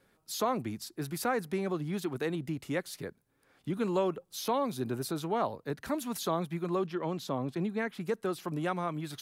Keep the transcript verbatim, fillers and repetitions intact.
Songbeats is, besides being able to use it with any D T X kit, you can load songs into this as well. It comes with songs, but you can load your own songs, and you can actually get those from the Yamaha Music